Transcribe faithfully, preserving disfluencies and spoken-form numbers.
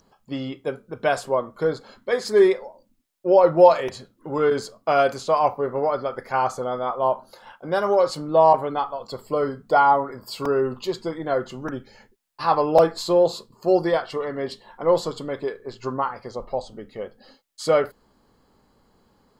the, the, the best one. Because basically what I wanted was uh, to start off with, I wanted like the castle and that lot. And then I wanted some lava and that lot to flow down and through, just to, you know, to really have a light source for the actual image, and also to make it as dramatic as I possibly could. So